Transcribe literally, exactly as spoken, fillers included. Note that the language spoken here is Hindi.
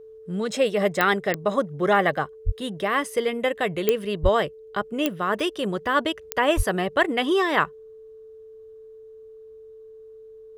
मुझे यह जानकर बहुत बुरा लगा कि गैस सिलेंडर का डिलीवरी बॉय अपने वादे के मुताबिक तय समय पर नहीं आया।